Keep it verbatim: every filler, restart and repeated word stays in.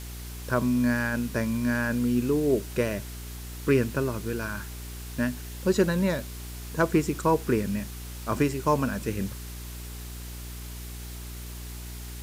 ทำงานแต่งงานมีลูกแก่เปลี่ยนตลอดเวลานะเพราะฉะนั้นเนี่ยถ้าฟิสิกอลเปลี่ยนเนี่ยเอาฟิสิกอลมันอาจจะเห็น